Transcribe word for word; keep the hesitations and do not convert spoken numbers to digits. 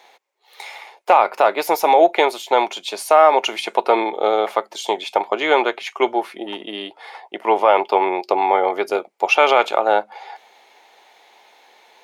Tak, tak, jestem samoukiem, zaczynałem uczyć się sam, oczywiście potem e, faktycznie gdzieś tam chodziłem do jakichś klubów i, i, i próbowałem tą, tą moją wiedzę poszerzać, ale